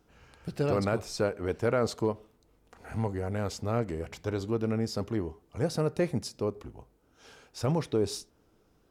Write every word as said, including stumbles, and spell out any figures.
Veteransko? To natjeca, veteransko, ne mogu, ja nemam snage, ja četrdeset godina nisam plivao, ali ja sam na tehnici to otplivao. Samo što je